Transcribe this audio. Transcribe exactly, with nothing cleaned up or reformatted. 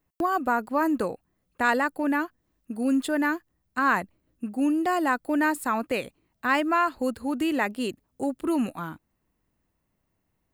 ᱱᱚᱣᱟ ᱵᱟᱜᱽᱣᱟᱱ ᱫᱚ ᱛᱟᱞᱟᱠᱳᱱᱟ, ᱜᱩᱧᱡᱚᱱᱟ ᱟᱨ ᱜᱩᱱᱰᱟᱞᱟᱠᱳᱱᱟ ᱥᱟᱣᱛᱮ ᱟᱭᱢᱟ ᱦᱩᱫᱽᱦᱩᱫᱤ ᱞᱟᱹᱜᱤᱫ ᱩᱯᱨᱩᱢᱚᱜᱼᱟ ᱾